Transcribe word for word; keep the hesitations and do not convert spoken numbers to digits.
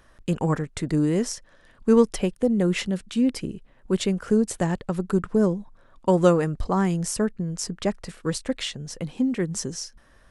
In order to do this, we will take the notion of duty, which includes that of a goodwill, although implying certain subjective restrictions and hindrances.